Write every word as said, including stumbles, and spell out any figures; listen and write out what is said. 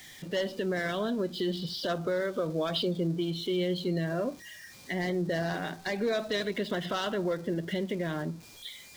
Bethesda, Maryland, which is a suburb of Washington, D C, as you know. And uh, I grew up there because my father worked in the Pentagon.